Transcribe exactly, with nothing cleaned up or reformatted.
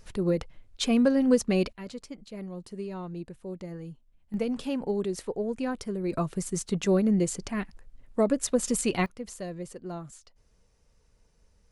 Afterward, Chamberlain was made Adjutant General to the army before Delhi, and then came orders for all the artillery officers to join in this attack. Roberts was to see active service at last.